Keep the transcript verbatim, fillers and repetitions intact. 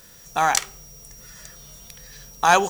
All right. I will